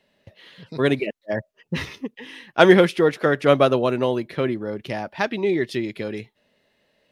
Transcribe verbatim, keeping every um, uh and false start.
We're going to get there. I'm your host, George Kirk, joined by the one and only Cody Roadcap. Happy New Year to you, Cody.